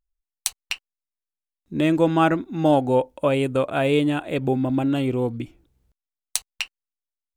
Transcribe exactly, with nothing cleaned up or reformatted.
Nengo mar mogo oidho ahinya e boma ma Nairobi